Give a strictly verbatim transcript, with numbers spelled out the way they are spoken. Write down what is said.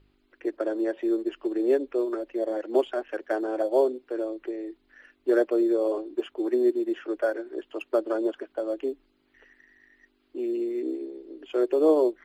que para mí ha sido un descubrimiento, una tierra hermosa, cercana a Aragón, pero que yo la he podido descubrir y disfrutar estos cuatro años que he estado aquí. Y sobre todo